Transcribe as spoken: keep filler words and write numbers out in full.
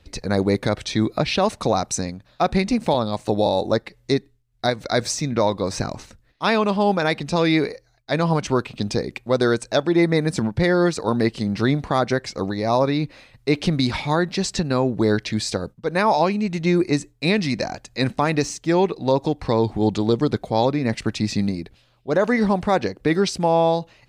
and I wake up to a shelf collapsing, a painting falling off the wall. Like it, I've I've seen it all go south. I own a home, and I can tell you, I know how much work it can take. Whether it's everyday maintenance and repairs or making dream projects a reality, it can be hard just to know where to start. But now all you need to do is Angie that and find a skilled local pro who will deliver the quality and expertise you need. Whatever your home project, big or small,